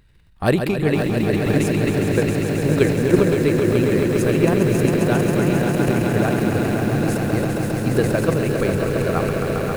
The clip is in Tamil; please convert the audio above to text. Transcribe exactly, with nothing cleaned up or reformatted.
அறிக்கைகளை உங்கள் நிறுவனத்தை சரியான திசையில் தான் வழிநடத்துகிறீர்களா என்பதை உறுதி செய்ய இந்த தகவலை பயன்படுத்தலாம்.